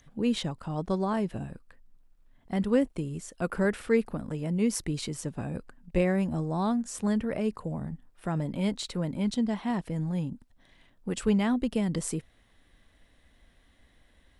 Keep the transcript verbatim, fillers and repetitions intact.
we shall call the live oak. And with these occurred frequently a new species of oak, bearing a long, slender acorn from an inch to an inch and a half in length, which we now began to see